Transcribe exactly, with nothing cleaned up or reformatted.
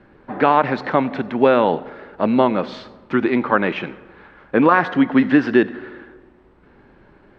God has come to dwell among us through the incarnation. And last week we visited